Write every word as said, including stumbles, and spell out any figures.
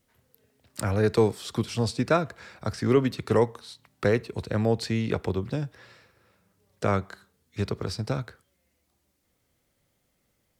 Ale je to v skutočnosti tak. Ak si urobíte krok späť od emócií a podobne, tak je to presne tak.